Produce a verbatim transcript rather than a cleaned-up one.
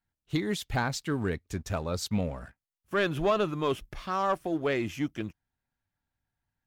Here's Pastor Rick to tell us more. Friends, one of the most powerful ways you can